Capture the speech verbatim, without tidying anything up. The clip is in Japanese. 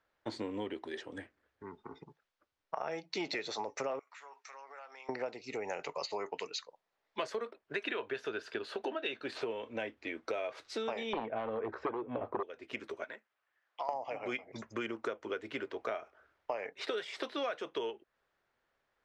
その能力でしょうね。うんうんうん、アイティー というとそのプロ、プログラミングができるようになるとかそういうことですか？まあ、それできればベストですけど、そこまで行く必要ないっていうか、普通に、はい、あの Excel マクロができるとかね、あ、はいはいはい、v、ブイルックアップ ができるとか、はい、一つはちょっと